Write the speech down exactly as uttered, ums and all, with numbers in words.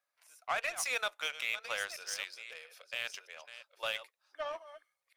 I didn't see enough good game players this season, Dave and Jamil. Like, no.